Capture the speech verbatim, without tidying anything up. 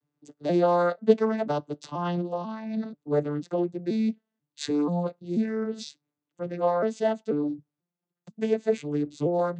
They are bickering about the timeline, whether it's going to be two years for the R S F to be officially absorbed